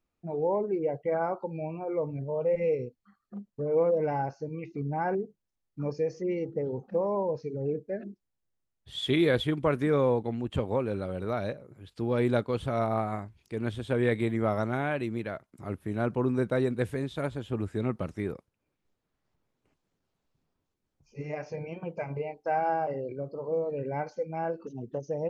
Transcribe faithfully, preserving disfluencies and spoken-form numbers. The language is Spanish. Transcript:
Bowl y ha quedado como uno de los mejores juegos de la semifinal. No sé si te gustó o si lo viste. Sí, ha sido un partido con muchos goles, la verdad, ¿eh? Estuvo ahí la cosa que no se sabía quién iba a ganar y mira, al final por un detalle en defensa se solucionó el partido. Sí, así mismo, y también está el otro juego del Arsenal con el P S G.